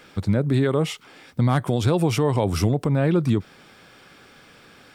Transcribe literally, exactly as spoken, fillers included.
met de netbeheerders. Dan maken we ons heel veel zorgen over zonnepanelen die op